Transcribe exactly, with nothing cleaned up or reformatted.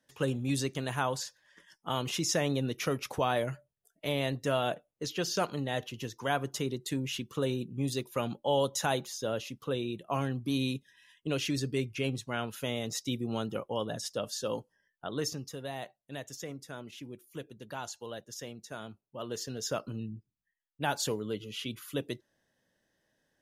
played music in the house. Um, she sang in the church choir, and uh, it's just something that you just gravitated to. She played music from all types. Uh, she played R and B. You know, she was a big James Brown fan, Stevie Wonder, all that stuff. So I listened to that. And at the same time, she would flip it to gospel at the same time while listening to something not so religious. She'd flip it